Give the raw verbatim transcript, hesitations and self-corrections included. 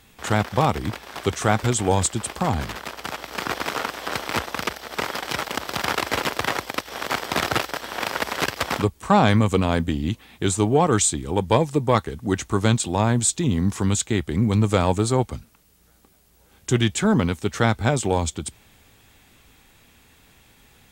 Trap body, the trap has lost its prime. The prime of an I B is the water seal above the bucket which prevents live steam from escaping when the valve is open. To determine if the trap has lost its